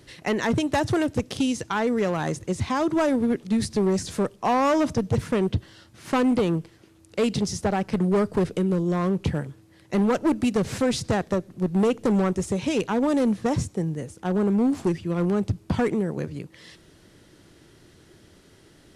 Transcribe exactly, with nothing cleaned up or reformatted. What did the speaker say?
And I think that's one of the keys I realized is how do I reduce the risk for all of the different funding agencies that I could work with in the long term? And what would be the first step that would make them want to say, hey, I want to invest in this. I want to move with you. I want to partner with you.